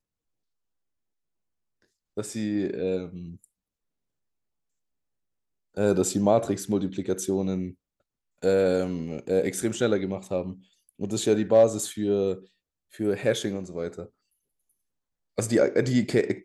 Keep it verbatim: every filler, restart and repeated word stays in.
dass sie, ähm, äh, dass sie Matrix-Multiplikationen ähm, äh, extrem schneller gemacht haben. Und das ist ja die Basis für, für Hashing und so weiter. Also die, die,